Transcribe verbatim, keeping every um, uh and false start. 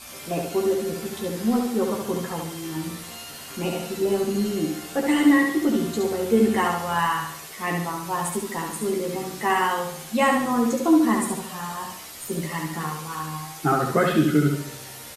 แม่พูดเรื่องที่เข้มงวดเกี่ยวกับคนเข้าเมืองในอาทิตย์แล้วนี้ประธานาธิบดีโจไบเดนกล่าวว่าท่านหวังว่าซึ่งการช่วยเหลือดังกล่าวอย่างน้อยจะต้องผ่านสภาซึ่งท่านกล่าวว่า Now the question for